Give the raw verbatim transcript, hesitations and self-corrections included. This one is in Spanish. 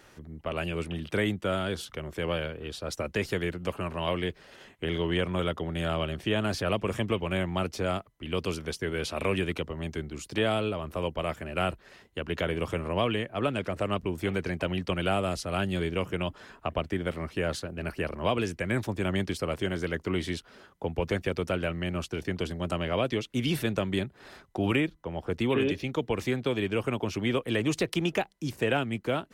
para el año dos mil treinta, es que anunciaba esa estrategia de hidrógeno renovable el gobierno de la Comunidad Valenciana. Se habla, por ejemplo, de poner en marcha pilotos de testeo de desarrollo de equipamiento industrial avanzado para generar y aplicar hidrógeno renovable. Hablan de alcanzar una producción de treinta mil toneladas al año de hidrógeno a partir de energías, de energías renovables, de tener en funcionamiento instalaciones de electrólisis con potencia total de al menos trescientos cincuenta megavatios. Y dicen también cubrir como objetivo el veinticinco por ciento del hidrógeno consumido en la industria química y cerámica